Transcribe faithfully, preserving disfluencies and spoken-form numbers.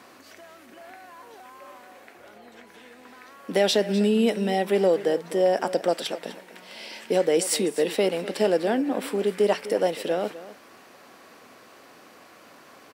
Det har skjedd mye med Reloaded etter plateslappet. Vi hadde en super feiring på Teledøren og for direkte derfra